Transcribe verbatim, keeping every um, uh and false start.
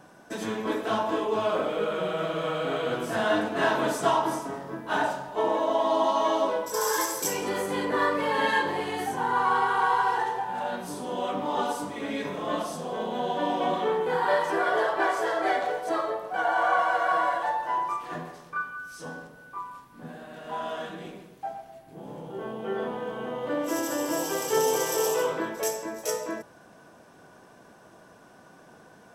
Without the words and never stops at all. My sweetest Evangelist heart, and sworn must be the sword that heard the passion little heart that kept so many